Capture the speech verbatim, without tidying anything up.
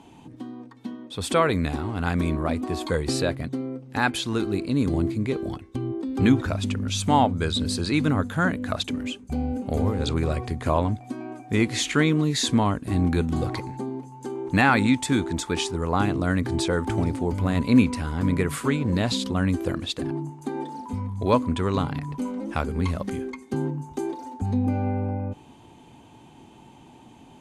So starting now, and I mean right this very second, absolutely anyone can get one. New customers, small businesses, even our current customers, or as we like to call them, the extremely smart and good-looking. Now you too can switch to the Reliant Learn and Conserve twenty-four plan anytime and get a free Nest Learning thermostat. Welcome to Reliant. How can we help you?